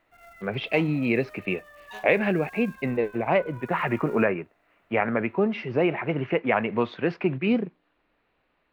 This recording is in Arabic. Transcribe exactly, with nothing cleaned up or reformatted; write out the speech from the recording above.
ما فيش اي ريسك فيها. عيبها الوحيد ان العائد بتاعها بيكون قليل، يعني ما بيكونش زي الحاجات اللي فيها، يعني بص ريسك كبير